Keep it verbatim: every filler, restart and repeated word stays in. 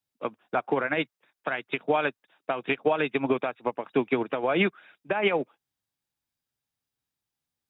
د کورنۍ تاوتریخوالی تاوتریخوالی چې موږ تاسو په پښتو کې ورته وایو دا یو